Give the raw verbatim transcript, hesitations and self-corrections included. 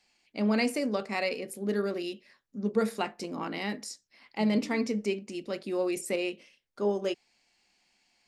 And when I say look at it, it's literally reflecting on it and then trying to dig deep. Like you always say, go like